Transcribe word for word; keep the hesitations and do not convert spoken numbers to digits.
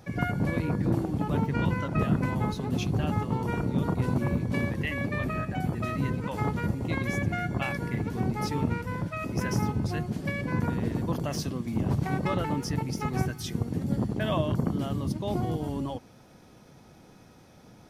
Poi più di qualche volta abbiamo sollecitato gli organi competenti, quali la Capitaneria di Porto, affinché queste barche in condizioni disastrose eh, le portassero via. Ancora non si è vista questa azione, però la, lo scopo no.